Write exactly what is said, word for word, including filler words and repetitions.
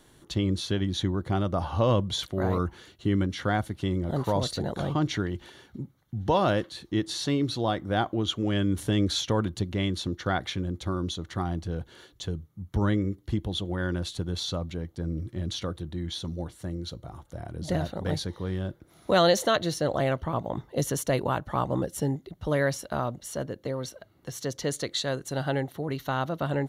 teen cities who were kind of the hubs for right. human trafficking across the country. But it seems like that was when things started to gain some traction in terms of trying to to bring people's awareness to this subject and, and start to do some more things about that. Is Definitely. that basically it? Well, and it's not just an Atlanta problem. It's a statewide problem. It's in Polaris uh, said that there was, the statistics show that's in one hundred forty-five of one hundred